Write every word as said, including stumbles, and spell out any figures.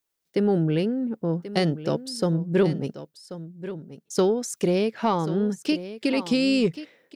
til mumling og endte opp som brumming. Så skrek hanen kikkeliky,